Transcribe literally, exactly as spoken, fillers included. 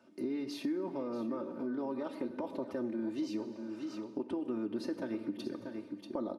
et sur euh, ben, le regard qu'elle porte en termes de vision, de vision autour de, de cette agriculture. Voilà.